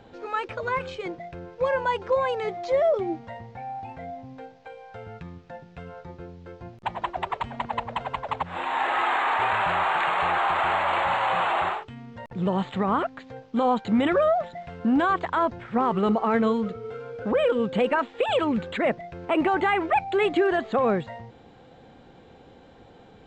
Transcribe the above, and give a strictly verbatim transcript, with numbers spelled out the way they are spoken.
for my collection. What am I going to do? Lost rocks? Lost minerals? Not a problem, Arnold. We'll take a field trip and go directly to the source.